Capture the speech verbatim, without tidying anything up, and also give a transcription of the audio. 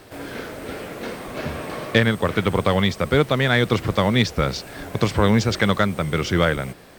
en el cuarteto protagonista. Pero también hay otros protagonistas, otros protagonistas que no cantan, pero sí bailan.